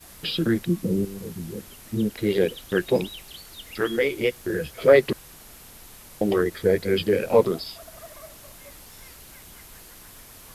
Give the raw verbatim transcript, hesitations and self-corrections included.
For Tom. For me, it is quite belangrijk feit is de others.